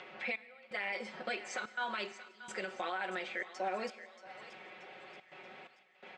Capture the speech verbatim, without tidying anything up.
paranoid that like somehow my skin's gonna fall out of my shirt, so I always